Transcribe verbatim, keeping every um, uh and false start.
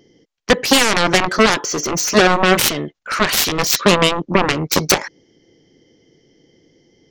The piano then collapses in slow motion, crushing a screaming woman to death.